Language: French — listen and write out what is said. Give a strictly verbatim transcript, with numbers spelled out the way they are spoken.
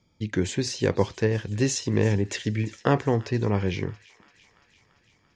tandis que ceux-ci apportèrent décimèrent les tribus implantées dans la région.